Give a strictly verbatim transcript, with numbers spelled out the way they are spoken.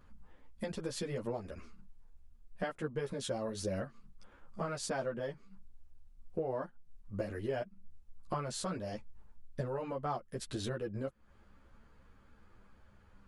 into the city of London after business hours there on a Saturday, or, better yet, on a Sunday, and roam about its deserted nook